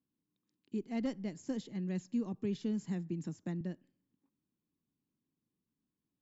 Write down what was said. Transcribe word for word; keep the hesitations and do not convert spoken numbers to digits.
It added that search and rescue operations have been suspended.